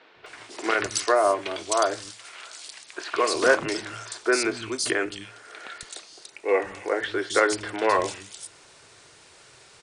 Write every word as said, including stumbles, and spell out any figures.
meine Frau, my wife, is going to let me spend this weekend, or well, actually starting tomorrow,